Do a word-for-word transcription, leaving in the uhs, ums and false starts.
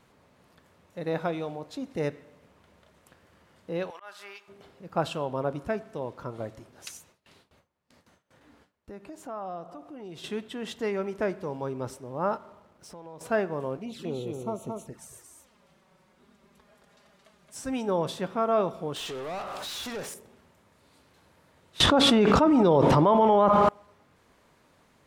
礼拝を用いて同じ箇所を学びたいと考えています。で、今朝特に集中して読みたいと思いますのはその最後のにじゅうさん節です。罪の支払う報酬は死です。しかし神の賜物は